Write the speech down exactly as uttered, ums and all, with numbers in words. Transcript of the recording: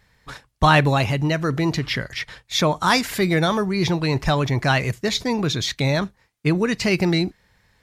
Bible. I had never been to church. So I figured, I'm a reasonably intelligent guy. If this thing was a scam, it would have taken me